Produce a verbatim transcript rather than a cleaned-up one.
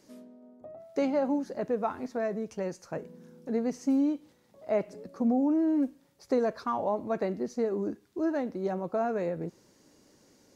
Det her hus er bevaringsværdigt i klasse tre, og det vil sige, at kommunen stiller krav om, hvordan det ser ud udvendigt. Jeg må gøre, hvad jeg vil.